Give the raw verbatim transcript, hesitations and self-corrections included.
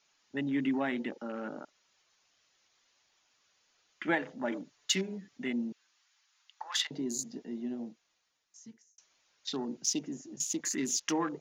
when you divide uh, twelve by two, then quotient is uh, you know six. So six is six is stored